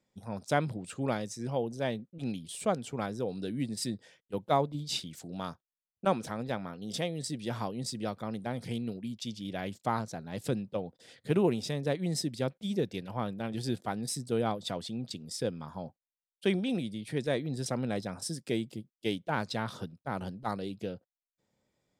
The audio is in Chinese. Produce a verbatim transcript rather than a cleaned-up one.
占卜出来之后，在命理算出来之后，我们的运势有高低起伏嘛。那我们常常讲嘛，你现在运势比较好，运势比较高，你当然可以努力积极来发展来奋斗。可如果你现在在运势比较低的点的话，你当然就是凡事都要小心谨慎嘛吼。所以命理的确在运势上面来讲，是给给给大家很大的很大的一个